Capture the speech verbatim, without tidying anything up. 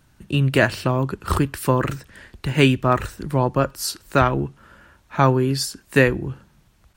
Ungellog, Chwitffordd, Deheubarth, Roberts, Thaw, Howys, Dduw.